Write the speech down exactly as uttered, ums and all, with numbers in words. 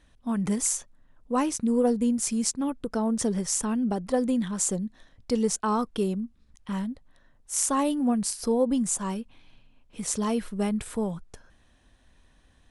On this, wise Nur al-Din ceased not to counsel his son Badr al-Din Hasan till his hour came, and, sighing one sobbing sigh, his life went forth.